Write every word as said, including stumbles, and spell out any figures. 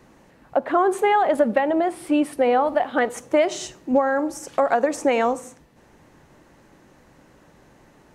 A cone snail is a venomous sea snail that hunts fish, worms, or other snails.